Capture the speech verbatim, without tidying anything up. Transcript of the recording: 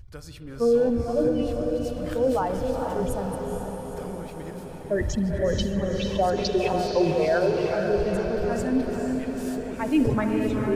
dass ich mir Sorgen mache, nicht weil ich Zweifel habe. Da brauche ich mir Hilfe. thirteen, fourteen, when you start to become aware of the physical present, I think my neighbors